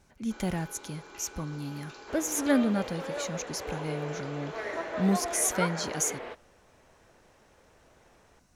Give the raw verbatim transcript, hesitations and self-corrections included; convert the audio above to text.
literackie wspomnienia. Bez względu na to, jakie książki sprawiają, że mu mózg swędzi, a serce